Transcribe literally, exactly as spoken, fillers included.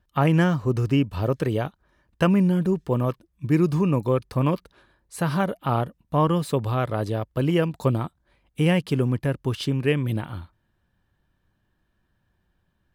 ᱟᱭᱱᱟ ᱦᱩᱫᱦᱩᱫᱤ ᱵᱷᱟᱨᱚᱛ ᱨᱮᱭᱟᱜ ᱛᱟᱢᱤᱞᱱᱟᱲᱩ ᱯᱚᱱᱚᱛ ᱵᱤᱨᱩᱫᱷᱩᱱᱚᱜᱚᱨ ᱛᱷᱚᱱᱚᱛ ᱥᱟᱦᱟᱨ ᱟᱨ ᱯᱳᱣᱨᱚᱥᱚᱵᱷᱟ ᱨᱟᱡᱟᱯᱟᱞᱤᱭᱟᱢ ᱠᱷᱚᱱᱟᱜ ᱮᱭᱟᱭ ᱠᱤᱞᱳᱢᱤᱴᱟᱨ ᱯᱩᱪᱷᱤᱢ ᱨᱮ ᱢᱮᱱᱟᱜᱼᱟ ᱾